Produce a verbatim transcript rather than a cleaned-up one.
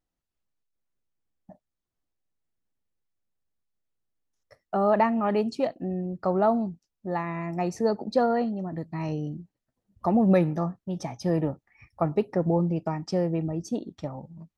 Ờ, đang nói đến chuyện ừ, cầu lông là ngày xưa cũng chơi nhưng mà đợt này có một mình thôi nên chả chơi được. Còn pickleball thì toàn chơi với mấy chị kiểu